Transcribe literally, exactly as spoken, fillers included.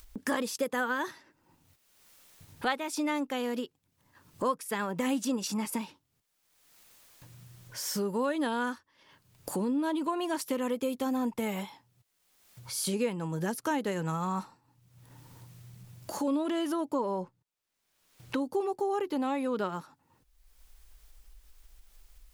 っかりしてたわ。私なんかより奥さんを大事にしなさい。すごいな。こんなにゴミが捨てられていたなんて。資源の無駄遣いだよな。この冷蔵庫、どこも壊れてないようだ。